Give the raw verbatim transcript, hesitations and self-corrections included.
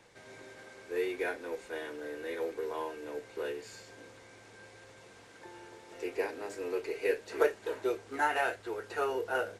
They got no family and they don't belong no place. They got nothing to look ahead to. But uh, not us, or told us.